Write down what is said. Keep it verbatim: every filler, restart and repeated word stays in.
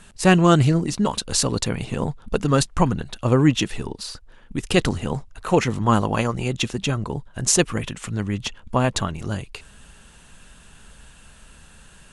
San Juan Hill is not a solitary hill, but the most prominent of a ridge of hills, with Kettle Hill a quarter of a mile away on the edge of the jungle and separated from the ridge by a tiny lake.